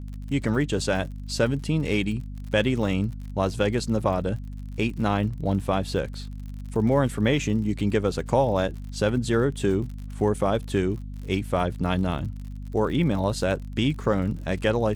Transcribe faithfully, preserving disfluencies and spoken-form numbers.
You can reach us at seventeen eighty Betty Lane, Las Vegas, Nevada, eight nine one five six. For more information, you can give us a call at seven zero two, four five two, eight five nine nine or email us at b crone at get a life